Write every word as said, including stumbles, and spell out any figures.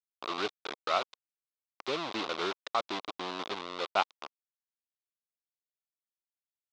aristocrat, then the others happy to be in the back.